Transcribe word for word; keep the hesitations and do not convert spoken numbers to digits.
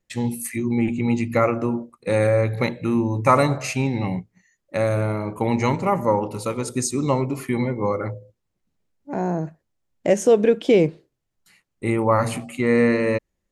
um filme que me indicaram do, é, Quen- do Tarantino, é, com o John Travolta, só que eu esqueci o nome do filme agora. Ah, é sobre o quê? Eu acho que é.